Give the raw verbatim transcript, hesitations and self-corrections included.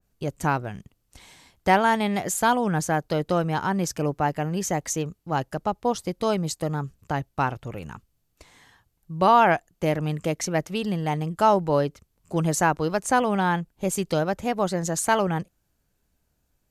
ja tavern. Tällainen saluna saattoi toimia anniskelupaikan lisäksi vaikkapa postitoimistona tai parturina. Bar-termin keksivät villinlännen cowboyt. Kun he saapuivat salunaan, he sitoivat hevosensa salunan